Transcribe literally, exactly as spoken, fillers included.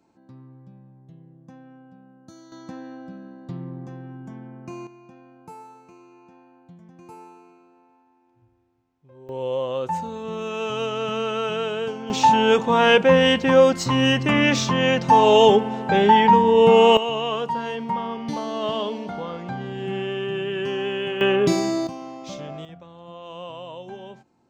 我曾是块被丢弃的石头，被落在茫茫旷野，是你把我